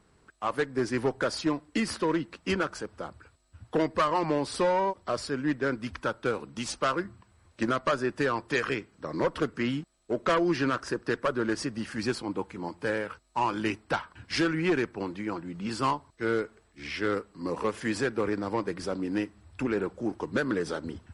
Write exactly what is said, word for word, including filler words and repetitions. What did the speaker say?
avec des évocations historiques inacceptables, comparant mon sort à celui d'un dictateur disparu qui n'a pas été enterré dans notre pays, au cas où je n'acceptais pas de laisser diffuser son documentaire en l'état. Je lui ai répondu en lui disant que je me refusais dorénavant d'examiner tous les recours que même les amis